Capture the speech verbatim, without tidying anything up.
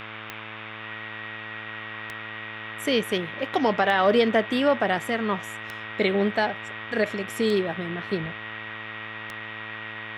Sí, sí, es como para orientativo, para hacernos preguntas reflexivas, me imagino.